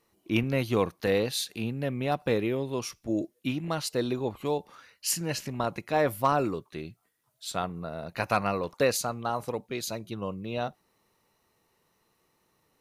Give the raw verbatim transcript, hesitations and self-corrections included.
Είναι γιορτές, είναι μια περίοδος που είμαστε λίγο πιο συναισθηματικά ευάλωτοι σαν καταναλωτές, σαν άνθρωποι, σαν κοινωνία.